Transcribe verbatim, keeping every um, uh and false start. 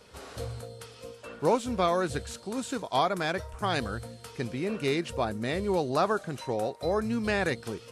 Rosenbauer's exclusive automatic primer can be engaged by manual lever control or pneumatically.